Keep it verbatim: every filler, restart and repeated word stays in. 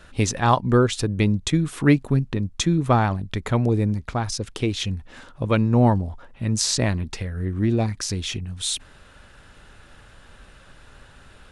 His outbursts had been too frequent and too violent to come within the classification of a normal and sanitary relaxation of spirit.